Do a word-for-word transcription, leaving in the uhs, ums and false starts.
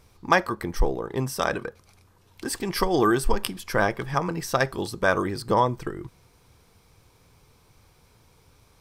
microcontroller inside of it. This controller is what keeps track of how many cycles the battery has gone through.